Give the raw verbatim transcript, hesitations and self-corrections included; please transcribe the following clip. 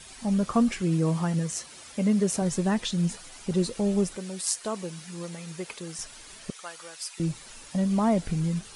On the contrary, your highness, in indecisive actions, it is always the most stubborn who remain victors, replied Raevsky, and in my opinion,